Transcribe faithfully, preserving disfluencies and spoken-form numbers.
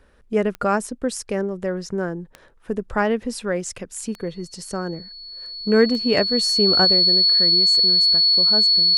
Yet of gossip or scandal there was none, for the pride of his race kept secret his dishonor. Nor did he ever seem other than a courteous and respectful husband.